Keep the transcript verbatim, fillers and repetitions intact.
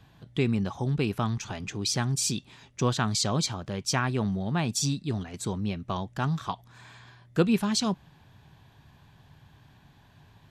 对面的烘焙坊传出香气，桌上小巧的家用磨麦机用来做面包刚好。隔壁发酵